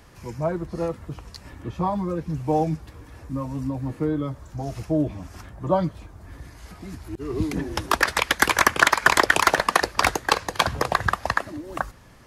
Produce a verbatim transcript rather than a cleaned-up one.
Wat mij betreft de, de samenwerkingsboom en dat we het nog maar vele mogen volgen. Bedankt!